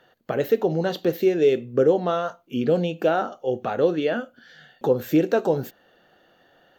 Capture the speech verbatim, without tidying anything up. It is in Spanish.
Parece como una especie de broma irónica o parodia con cierta conciencia.